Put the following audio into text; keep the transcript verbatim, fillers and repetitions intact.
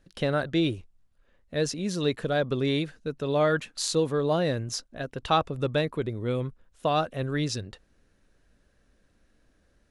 It cannot be. As easily could I believe that the large silver lions at the top of the banqueting room thought and reasoned.